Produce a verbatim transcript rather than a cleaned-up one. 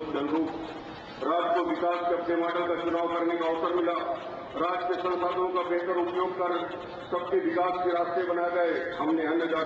दल को राज्य को विकास के अपने मॉडल का चुनाव करने का अवसर मिला। राज्य के संसाधनों का बेहतर उपयोग कर सबके विकास के रास्ते बनाए गए। हमने अन्य